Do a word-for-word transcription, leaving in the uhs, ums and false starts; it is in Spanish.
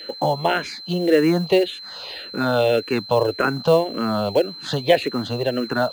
o más ingredientes eh, que por tanto, eh, bueno, se, ya se consideran ultra